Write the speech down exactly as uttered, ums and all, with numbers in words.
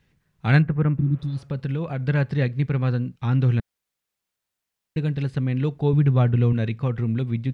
అనంతపురం ప్రభుత్వ ఆసుపత్రిలో అర్ధరాత్రి అగ్ని ప్రమాదం ఆందోళన. రెండు గంటల సమయంలో కోవిడ్ వార్డులో ఉన్న రికార్డ్ రూమ్‌లో విద్యుత్